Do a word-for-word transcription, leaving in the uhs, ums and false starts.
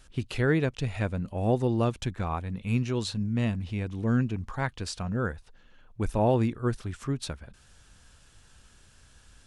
He carried up to heaven all the love to God and angels and men he had learned and practiced on earth, with all the earthly fruits of it.